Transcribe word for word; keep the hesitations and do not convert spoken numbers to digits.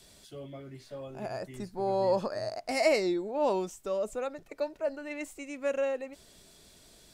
So Marisol. Eh, tipo... Ehi, hey, wow, sto solamente comprando dei vestiti per le mie...